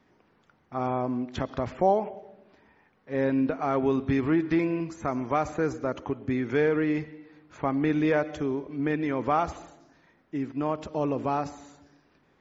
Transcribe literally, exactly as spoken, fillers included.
um, chapter four, and I will be reading some verses that could be very familiar to many of us, if not all of us.